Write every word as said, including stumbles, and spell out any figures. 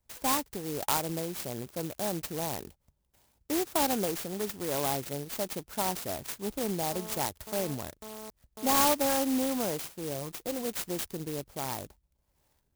factory automation from end to end. If automation was realizing such a process within that exact framework. Now there are numerous fields in which this can be applied.